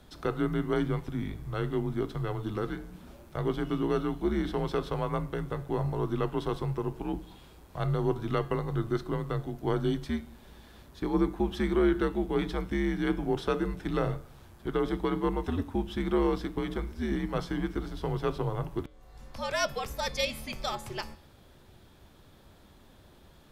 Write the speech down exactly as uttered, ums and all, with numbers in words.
कार्यनिर्वाही जंत्री नायक बुझी अच्छा आम जिले में सहित जोगाजोग कर समस्या समाधान आम जिला प्रशासन तरफ मान्यवर जिलापाल निर्देश क्रमे कहुई सी बोधे खूब शीघ्र यहाँ कहते जेहेतु वर्षा दिन थिला सेटा से कर खूब शीघ्र सी कहते मसे भितर से समस्या समाधान कर खरा वर्षा जाई शीत आसिला